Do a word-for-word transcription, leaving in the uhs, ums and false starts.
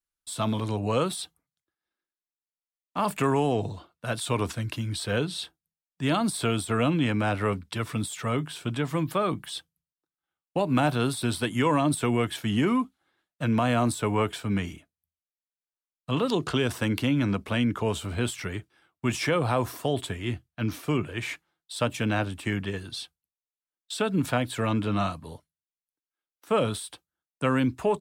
some a little worse. After all, that sort of thinking says, the answers are only a matter of different strokes for different folks. What matters is that your answer works for you and my answer works for me. A little clear thinking in the plain course of history would show how faulty and foolish such an attitude is. Certain facts are undeniable. First, there are important